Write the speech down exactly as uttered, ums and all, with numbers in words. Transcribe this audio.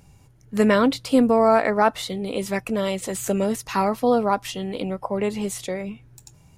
The Mount Tambora eruption is recognized as the most powerful eruption in recorded history.